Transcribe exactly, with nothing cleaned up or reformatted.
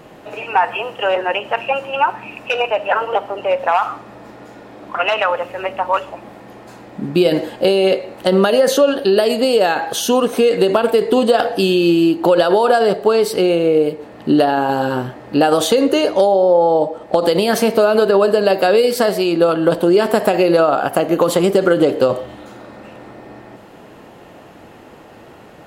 dentro del noreste argentino que necesitamos una fuente de trabajo con la elaboración de estas bolsas. Bien, eh, en María del Sol la idea surge de parte tuya y colabora después eh, la, la docente o, o tenías esto dándote vuelta en la cabeza y lo, lo estudiaste hasta que lo, hasta que conseguiste el proyecto.